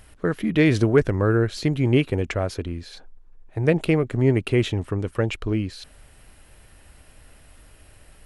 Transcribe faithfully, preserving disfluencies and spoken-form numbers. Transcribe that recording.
For a few days the Wither murder seemed unique in atrocities, and then came a communication from the French police.